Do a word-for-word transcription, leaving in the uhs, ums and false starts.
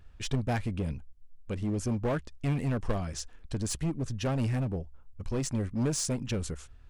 pushed him back again, but he was embarked in an enterprise to dispute with Johnny Hannibal the place near Miss Saint Joseph.